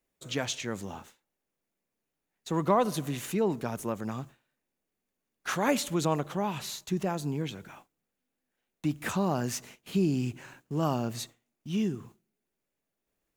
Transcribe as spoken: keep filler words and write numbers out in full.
gesture of love. So regardless if you feel God's love or not, Christ was on a cross two thousand years ago because he loves you.